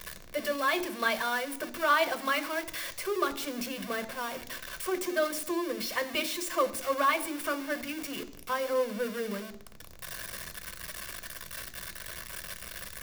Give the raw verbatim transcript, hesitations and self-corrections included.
The delight of my eyes, the pride of my heart, too much indeed my pride. For to those foolish, ambitious hopes arising from her beauty, I owe her ruin.